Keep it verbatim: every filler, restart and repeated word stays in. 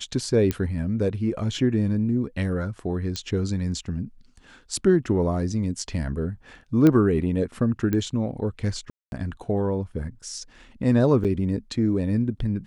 to say for him that he ushered in a new era for his chosen instrument, spiritualizing its timbre, liberating it from traditional orchestral and choral effects, and elevating it to an independent